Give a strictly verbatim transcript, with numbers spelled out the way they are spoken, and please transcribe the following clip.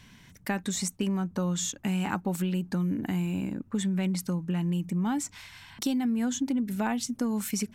κάτω συστήματος ε, αποβλήτων ε, που συμβαίνει στον πλανήτη μας και να μειώσουν την επιβάρυνση των φυσικών